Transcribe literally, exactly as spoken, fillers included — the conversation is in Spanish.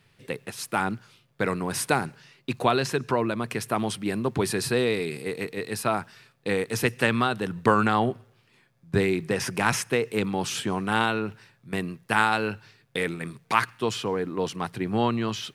están, pero no están. ¿Y cuál es el problema que estamos viendo? Pues ese, esa, ese tema del burnout, de desgaste emocional, mental, el impacto sobre los matrimonios,